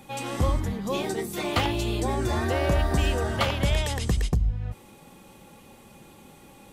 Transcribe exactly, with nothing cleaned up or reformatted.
Hope and hope and say that you wanna make me a lady.